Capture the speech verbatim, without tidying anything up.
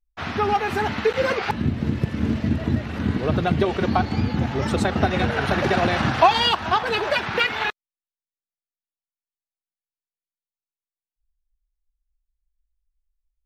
Keluar dari sana, tinggi lagi. Bola tendang jauh ke depan. Belum selesai pertandingan, bisa dikejar oleh. Oh, apa yang dilakukan?